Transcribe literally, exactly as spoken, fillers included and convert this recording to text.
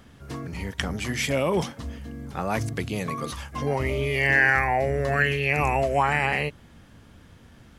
And here comes your show. I like the beginning. It goes,